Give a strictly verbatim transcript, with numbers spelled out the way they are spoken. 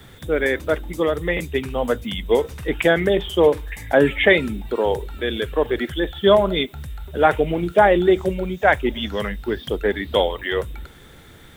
essere particolarmente innovativo e che ha messo al centro delle proprie riflessioni la comunità e le comunità che vivono in questo territorio.